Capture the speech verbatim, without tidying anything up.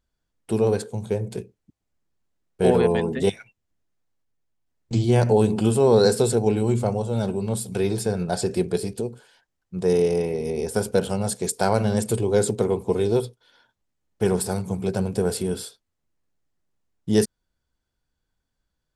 tú lo ves con gente, pero Obviamente. llega un día, o incluso esto se volvió muy famoso en algunos reels en, hace tiempecito, de estas personas que estaban en estos lugares súper concurridos, pero estaban completamente vacíos. Y es